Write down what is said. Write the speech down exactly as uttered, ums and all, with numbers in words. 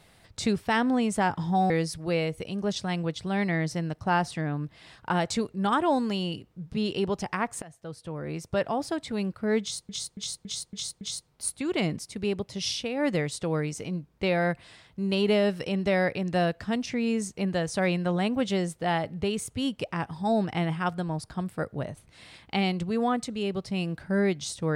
to families at home with English language learners in the classroom, uh, to not only be able to access those stories, but also to encourage students to be able to share their stories in their native, in their, in the countries, in the, sorry, in the languages that they speak at home and have the most comfort with. And we want to be able to encourage stories